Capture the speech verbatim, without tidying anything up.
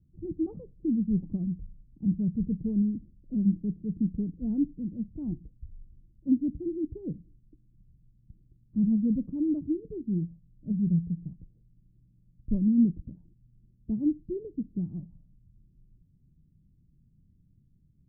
bis Morris zu Besuch kommt, antwortete Pony irgendwo zwischen todernst und erstaunt. Und wir trinken Tee. Aber wir bekommen doch nie Besuch, erwiderte Fox. Pony nickte. Darum spiele ich es ja auch.